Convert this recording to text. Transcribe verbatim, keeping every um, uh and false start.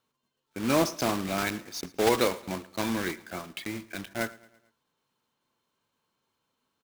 The north town line is the border of Montgomery County and Hackett.